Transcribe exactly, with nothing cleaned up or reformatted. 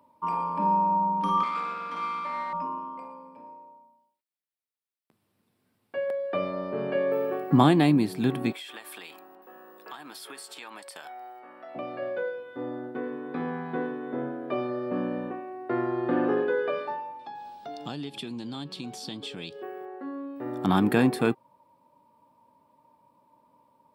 My name is Ludwig Schleffli. I am a Swiss geometer. I lived during the nineteenth century, and I'm going to open